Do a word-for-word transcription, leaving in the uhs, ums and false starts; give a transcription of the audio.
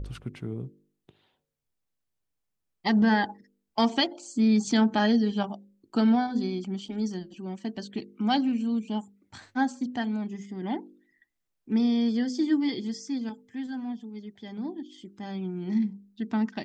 tout ce que tu veux. Ah bah, en fait, si, si on parlait de genre comment j'ai, je me suis mise à jouer en fait, parce que moi je joue genre principalement du violon, mais j'ai aussi joué, je sais genre plus ou moins jouer du piano. Je suis pas une, je suis pas un crack.